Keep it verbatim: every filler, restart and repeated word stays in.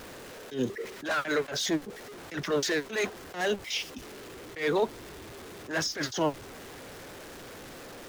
la valoración del proceso electoral, luego las personas